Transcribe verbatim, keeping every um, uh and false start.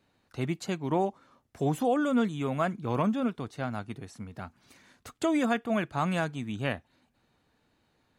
대비책으로 보수 언론을 이용한 여론전을 또 제안하기도 했습니다. 특조위 활동을 방해하기 위해